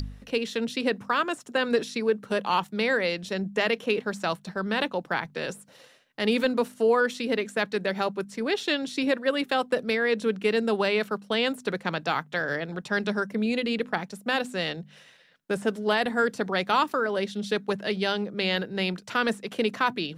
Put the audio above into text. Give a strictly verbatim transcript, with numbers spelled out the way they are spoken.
She had promised them that she would put off marriage and dedicate herself to her medical practice. And even before she had accepted their help with tuition, she had really felt that marriage would get in the way of her plans to become a doctor and return to her community to practice medicine. This had led her to break off a relationship with a young man named Thomas Ikini-Kapi,